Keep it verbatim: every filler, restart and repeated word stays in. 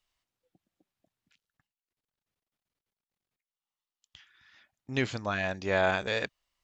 Newfoundland, yeah. It,